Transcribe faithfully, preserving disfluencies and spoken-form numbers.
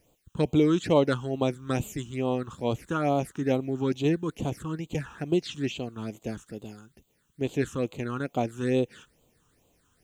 پاپ لیو چهاردهم از مسیحیان خواسته است که در مواجهه با کسانی که همه چیزشان را از دست دادند، مثل ساکنان غزه